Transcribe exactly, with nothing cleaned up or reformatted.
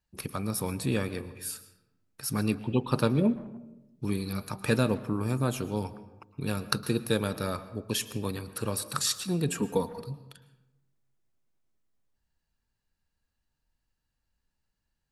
이렇게 만나서 언제 이야기해보겠어. 그래서 만약 부족하다면 우리 그냥 다 배달 어플로 해가지고 그냥 그때그때마다 먹고 싶은 거 그냥 들어서 딱 시키는 게 좋을 것 같거든.